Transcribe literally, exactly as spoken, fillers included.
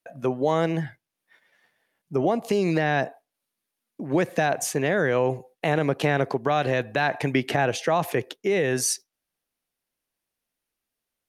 the one, the one thing that with that scenario and a mechanical broadhead that can be catastrophic is